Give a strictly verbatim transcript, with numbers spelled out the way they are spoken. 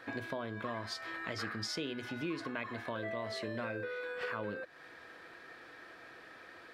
magnifying glass, as you can see, and if you've used a magnifying glass you'll know how it